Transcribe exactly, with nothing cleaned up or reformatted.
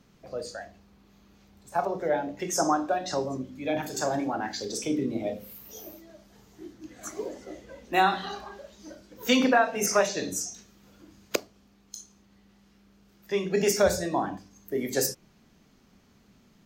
close friend. Just have a look around, pick someone, don't tell them. You don't have to tell anyone, actually. Just keep it in your head. Now, think about these questions. Think with this person in mind that you've just